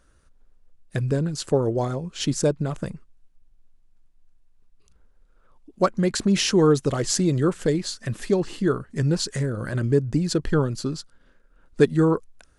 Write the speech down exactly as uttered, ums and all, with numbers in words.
And then, as for a while, she said nothing. What makes me sure is that I see in your face and feel here, in this air and amid these appearances, that you're